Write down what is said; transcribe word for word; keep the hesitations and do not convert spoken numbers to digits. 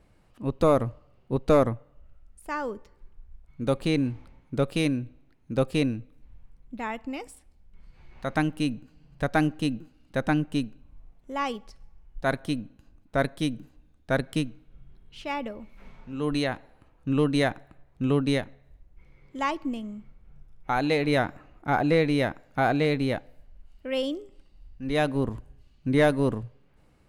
Uttar Uttar south Dakshin Dakshin Dakshin darkness তাতাঙ্কিক তাতাঙ্কিক তাতাঙ্কিক light তার্কিক তার্কিক তার্কিক shadow লুডিয়া লুডিয়া লুডিয়া lightning আলেরিয়া আলেরিয়া আলেরিয়া rain ডিয়াগুর ডিয়াগুর